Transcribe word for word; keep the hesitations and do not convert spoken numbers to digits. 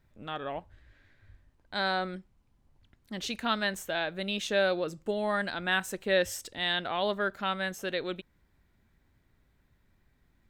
not at all. Um, and she comments that Venetia was born a masochist, and Oliver comments that it would be